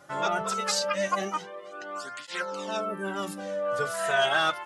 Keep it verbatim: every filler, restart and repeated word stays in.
partition to be a part of the fabric.